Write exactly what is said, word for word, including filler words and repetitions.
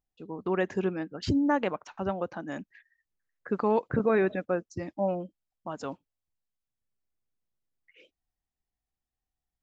가지고 노래 들으면서 신나게 막 자전거 타는 그거 그거 요즘 거였지. 어, 맞아.